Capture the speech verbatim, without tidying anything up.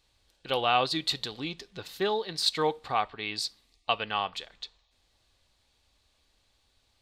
It allows you to delete the fill and stroke properties of an object.